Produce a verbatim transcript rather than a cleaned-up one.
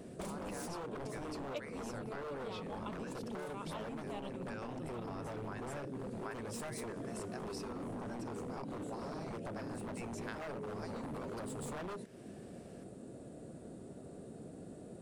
Podcasts will work out to raise our vibration, lift, and build a positive mindset. My name is Creator. This episode, we're going to talk about why bad things happen, why you go